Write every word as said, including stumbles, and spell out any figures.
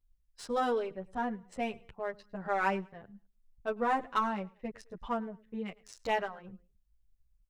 Slowly the sun sank towards the horizon, a red eye fixed upon the phoenix steadily.